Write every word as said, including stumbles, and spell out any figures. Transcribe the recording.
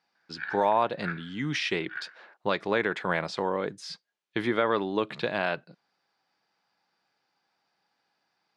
is broad and U-shaped, like later tyrannosauroids. If you've ever looked at